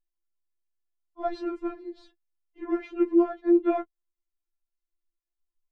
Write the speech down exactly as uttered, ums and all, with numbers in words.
Isophagus, junction of large and duct.